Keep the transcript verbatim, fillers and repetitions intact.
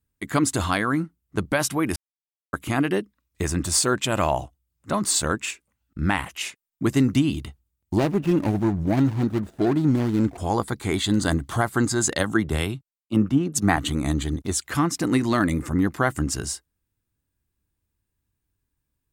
When it comes to hiring, the best way to search for a candidate isn't to search at all. Don't search. Match with Indeed. Leveraging over one hundred forty million qualifications and preferences every day, Indeed's matching engine is constantly learning from your preferences.